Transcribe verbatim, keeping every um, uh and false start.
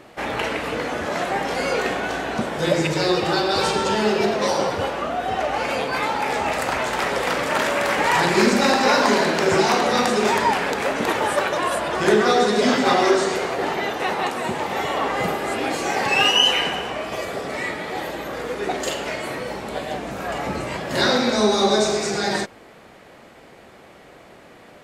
Ladies and gentlemen, Grandmaster Jerry Whitmore. And he's not done yet, because out comes the... Here comes the newcomers. Now you know uh, Wesley Snipes.